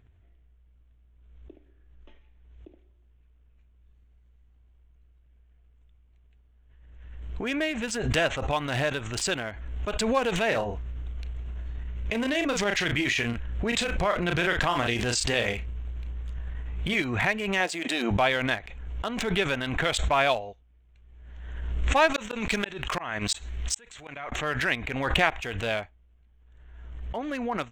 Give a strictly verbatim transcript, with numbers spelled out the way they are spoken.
We may visit death upon the head of the sinner, but to what avail? In the name of retribution, we took part in a bitter comedy this day. You, hanging as you do by your neck, unforgiven and cursed by all. Five of them committed crimes, six went out for a drink and were captured there. Only one of